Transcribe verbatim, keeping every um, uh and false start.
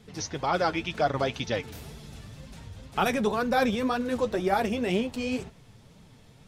जिसके बाद आगे की कार्रवाई की जाएगी। हालांकि दुकानदार ये मानने को तैयार ही नहीं कि